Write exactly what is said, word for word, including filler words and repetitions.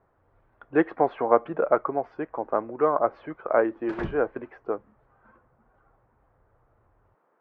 L'expansion rapide a commencé quand un moulin à sucre a été érigé à Felixton.